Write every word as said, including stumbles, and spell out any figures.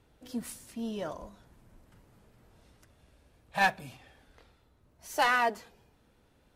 Make you feel? Happy. Sad.